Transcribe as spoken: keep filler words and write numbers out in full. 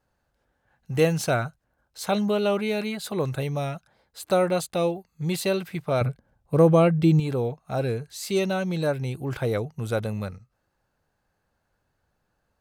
डेन्सआ सानबोलावरियारि सलन्थायमा स्टारडास्टआव Michelle फिफार, Robert D नीर' आरो Siena मिलारनि उल्थायाव नुजादोंमोन।